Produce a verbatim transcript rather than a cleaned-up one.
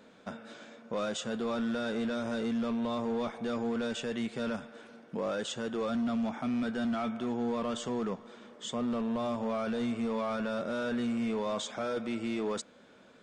وأشهد أن لا إله إلا الله وحده لا شريك له وأشهد أن محمدًا عبده ورسوله صلى الله عليه وعلى آله وأصحابه وسلم.